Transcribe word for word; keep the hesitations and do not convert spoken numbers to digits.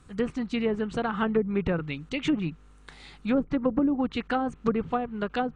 distance चीज sir hundred metre दिन ठीक छो जी यो स्टेप बोलू गो काज फोर्टी फाइव काज